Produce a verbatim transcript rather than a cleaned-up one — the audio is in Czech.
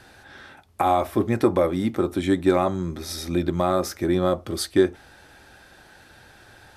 A furt mě to baví, protože dělám s lidma, s kterýma prostě